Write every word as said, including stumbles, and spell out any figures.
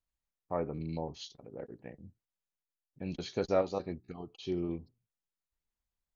probably the most out of everything. And just because that was like a go-to,